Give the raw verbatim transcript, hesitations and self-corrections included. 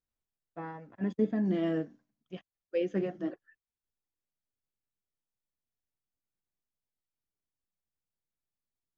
فانا شايفه ان دي حاجه كويسه جدا.